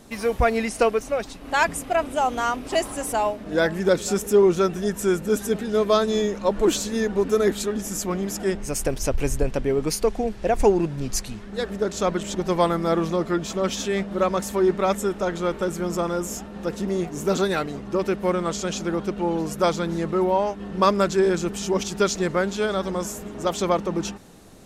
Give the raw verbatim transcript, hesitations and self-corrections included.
Widzę u Pani listę obecności. Tak, sprawdzona. Wszyscy są. Jak widać, wszyscy urzędnicy zdyscyplinowani opuścili budynek przy ulicy Słonimskiej. Zastępca prezydenta Białegostoku Rafał Rudnicki. Jak widać, trzeba być przygotowanym na różne okoliczności w ramach swojej pracy, także te związane z takimi zdarzeniami. Do tej pory na szczęście tego typu zdarzeń nie było. Mam nadzieję, że w przyszłości też nie będzie, natomiast zawsze warto być